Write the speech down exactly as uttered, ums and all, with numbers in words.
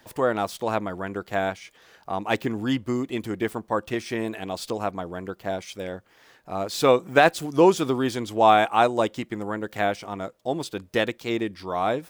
software and I'll still have my render cache. Um, I can reboot into a different partition and I'll still have my render cache there. Uh, so that's those are the reasons why I like keeping the render cache on a almost a dedicated drive